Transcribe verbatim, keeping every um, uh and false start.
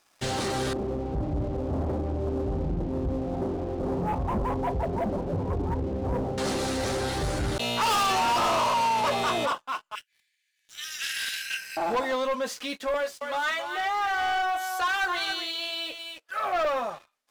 Will your little mosquitoes mine now? Sorry! Ugh.